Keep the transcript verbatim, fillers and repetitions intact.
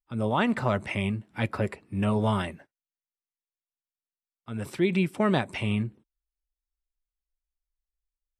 On the line color pane, I click No Line. On the three D Format pane,